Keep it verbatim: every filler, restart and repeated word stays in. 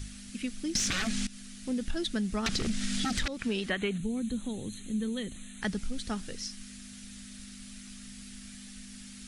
If you please, sir, when the postman brought it, he told me that they'd bored the holes in the lid at the post office.